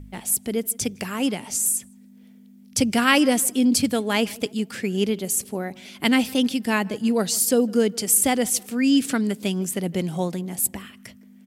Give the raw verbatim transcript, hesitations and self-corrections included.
us, but it's to guide us, to guide us into the life that you created us for. And I thank you, God, that you are so good to set us free from the things that have been holding us back.